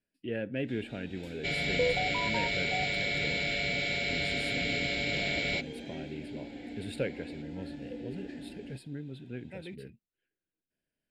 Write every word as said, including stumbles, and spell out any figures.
Yeah, maybe we're trying to do one of those things. You may have heard about TikTok. Trying to inspire these lot. It was a Stoke dressing room, wasn't it? Was it a Stoke dressing room? Was it Luton dressing room?